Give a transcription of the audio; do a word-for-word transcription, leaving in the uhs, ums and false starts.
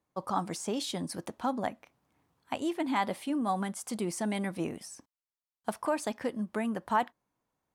conversations with the public. I even had a few moments to do some interviews. Of course, I couldn't bring the podcast